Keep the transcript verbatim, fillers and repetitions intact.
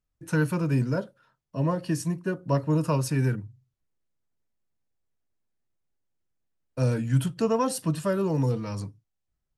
tarafa da değiller. Ama kesinlikle bakmanı tavsiye ederim. Ee, YouTube'da da var, Spotify'da da olmaları lazım.